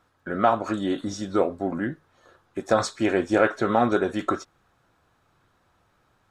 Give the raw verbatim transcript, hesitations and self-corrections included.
Le marbrier Isidore Boulud est inspiré directement de la vie quotidienne.